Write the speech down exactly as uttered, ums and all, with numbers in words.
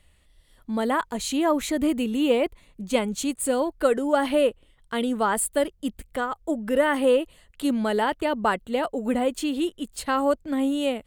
मला अशी औषधे दिलीयेत ज्यांची चव कडू आहे आणि वास तर इतका उग्र आहे की मला त्या बाटल्या उघडायचीही इच्छा होत नाहीये.